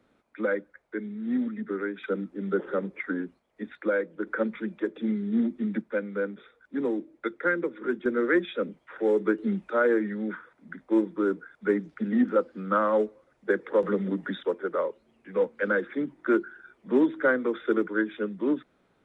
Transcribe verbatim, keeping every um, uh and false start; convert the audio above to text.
like the new liberation in the country. It's like the country getting new independence. You know, the kind of regeneration for the entire youth, because the, they believe that now their problem will be sorted out. You know, and I think uh, those kind of celebrations, those